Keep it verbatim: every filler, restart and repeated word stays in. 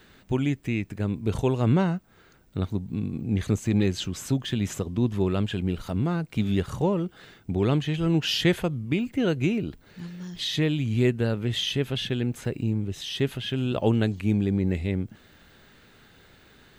פוליטית, גם בכל רמה, אנחנו נכנסים לאיזשהו סוג של הישרדות ועולם של מלחמה, כביכול, בעולם שיש לנו שפע בלתי רגיל, ממש. של ידע ושפע של אמצעים ושפע של עונגים למיניהם.